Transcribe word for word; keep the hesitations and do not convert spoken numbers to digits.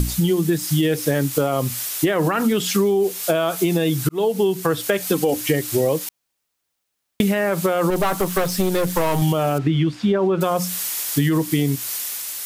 new this year, and um, yeah, run you through uh, in a global perspective object world. We have uh, Roberto Frassine from uh, the U C L with us, the European